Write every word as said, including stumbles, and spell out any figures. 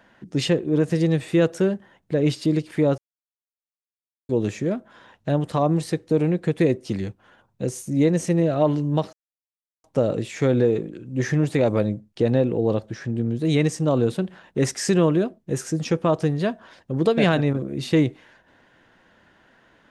Dışa üreticinin fiyatı ile işçilik fiyatı oluşuyor. Yani bu tamir sektörünü kötü etkiliyor. E, s- yenisini almak da şöyle düşünürsek abi, hani genel olarak düşündüğümüzde yenisini alıyorsun. Eskisi ne oluyor? Eskisini çöpe atınca e, bu da bir hani şey